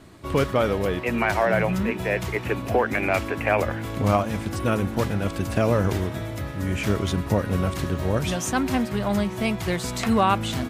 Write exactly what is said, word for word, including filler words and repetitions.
Put, by the way. In my heart, I don't think that it's important enough to tell her. Well, if it's not important enough to tell her, were you sure it was important enough to divorce? You know, sometimes we only think there's two options.